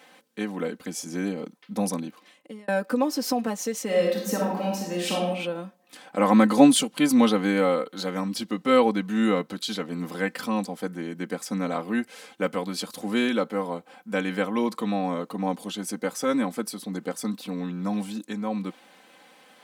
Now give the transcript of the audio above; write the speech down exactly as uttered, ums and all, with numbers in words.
et vous l'avez précisé euh, dans un livre. Et euh, comment se sont passées ces, toutes ces rencontres, ces échanges ? Alors à ma grande surprise, moi j'avais, euh, j'avais un petit peu peur au début, euh, petit, j'avais une vraie crainte en fait des, des personnes à la rue, la peur de s'y retrouver, la peur euh, d'aller vers l'autre, comment, euh, comment approcher ces personnes, et en fait ce sont des personnes qui ont une envie énorme de